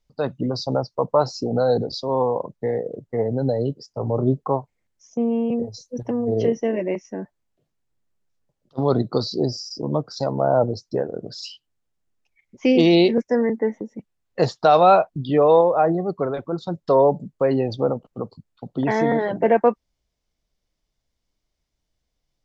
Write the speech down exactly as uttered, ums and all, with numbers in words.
Tranquilos son las papas y un aderezo que, que venden ahí, que está muy rico. Sí, me Este, gusta mucho ese aderezo. está muy rico, es, es uno que se llama Bestial, algo así. Sí, Y justamente es ese. estaba yo, ah, ya me acordé cuál faltó, Popeyes, bueno, pero Popeyes tiene Ah, como, pero pap-